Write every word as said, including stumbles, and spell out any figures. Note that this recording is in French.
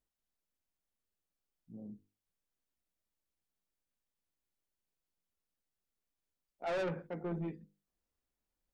Mm. Ah ouais, à cause du...